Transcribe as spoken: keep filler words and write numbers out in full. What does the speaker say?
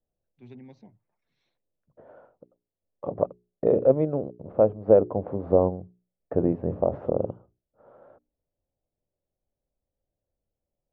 dos de animação. Opa, eh, a mim não faz-me zero confusão que a Disney faça.